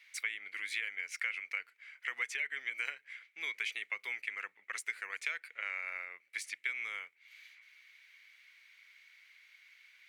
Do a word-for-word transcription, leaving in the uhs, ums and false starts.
своими друзьями, скажем так, работягами, да, ну, точнее, потомками простых работяг, постепенно